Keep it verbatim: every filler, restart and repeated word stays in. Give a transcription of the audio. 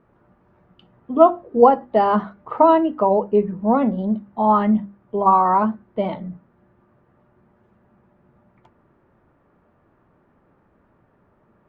Look what the Chronicle is running on Lara then.